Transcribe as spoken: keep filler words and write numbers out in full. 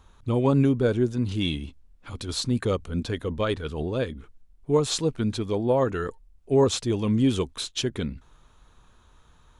No one knew better than he how to sneak up and take a bite at a leg, or slip into the larder, or steal a Muzhok's chicken.